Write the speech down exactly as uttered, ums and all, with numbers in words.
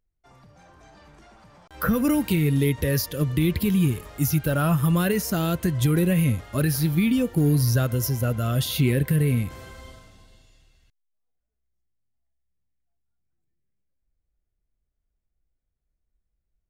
खबरों के latest update के लिए इसी तरह हमारे साथ जुड़े रहें और इस वीडियो को ज्यादा से ज्यादा शेयर करें।